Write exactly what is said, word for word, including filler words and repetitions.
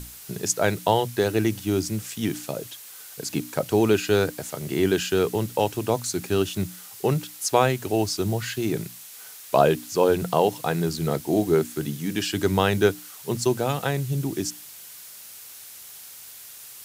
ist ein Ort der religiösen Vielfalt. Es gibt katholische, evangelische und orthodoxe Kirchen und zwei große Moscheen. Bald sollen auch eine Synagoge für die jüdische Gemeinde und sogar ein Hinduist